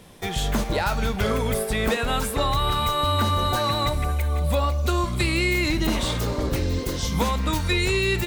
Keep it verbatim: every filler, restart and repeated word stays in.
Я влюблюсь тебе назло. Вот увидишь, вот увидишь.